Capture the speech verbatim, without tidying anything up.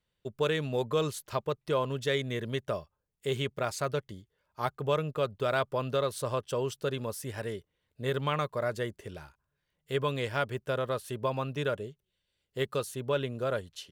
ଉପରେ ମୋଗଲ ସ୍ଥାପତ୍ୟ ଅନୁଯାୟୀ ନିର୍ମିତ ଏହି ପ୍ରାସାଦଟି ଆକବରଙ୍କ ଦ୍ୱାରା ପନ୍ଦରଶହ ଚଉସ୍ତରି ମସିହାରେ ନିର୍ମାଣ କରାଯାଇଥିଲା ଏବଂ ଏହା ଭିତରର ଶିବ ମନ୍ଦିରରେ ଏକ ଶିବଲିଙ୍ଗ ରହିଛି ।